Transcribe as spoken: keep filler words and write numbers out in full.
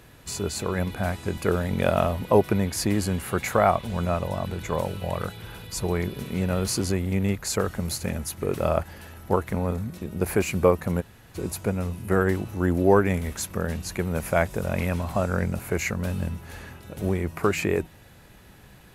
Are impacted during uh, opening season for trout. We're not allowed to draw water. So we, you know, this is a unique circumstance, but uh, working with the Fish and Boat Committee, it's been a very rewarding experience given the fact that I am a hunter and a fisherman, and we appreciate it.